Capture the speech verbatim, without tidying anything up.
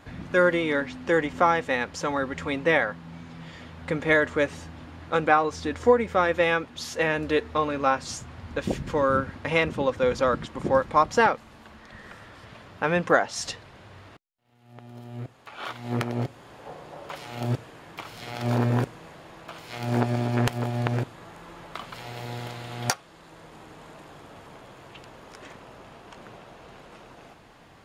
thirty or thirty-five amps, somewhere between there, compared with unballasted forty-five amps, and it only lasts for a handful of those arcs before it pops out. I'm impressed.